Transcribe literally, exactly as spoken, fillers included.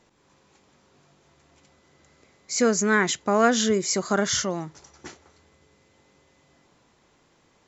все знаешь положи все хорошо